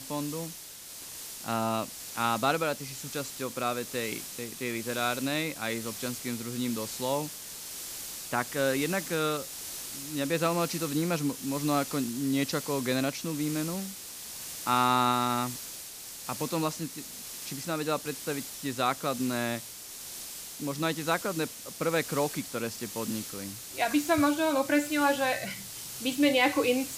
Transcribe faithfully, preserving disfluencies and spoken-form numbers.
fondu. A, a Barbara, ty si súčasťou práve tej, tej, tej literárnej, aj s občianskym združením Doslov. Tak jednak mňa by zaujímalo, či to vnímaš možno ako niečo ako generačnú výmenu. A, a potom vlastne, či by si nám vedela predstaviť tie základné, možno aj tie základné prvé kroky, ktoré ste podnikli. Ja by som možno opresnila, že my sme nejakú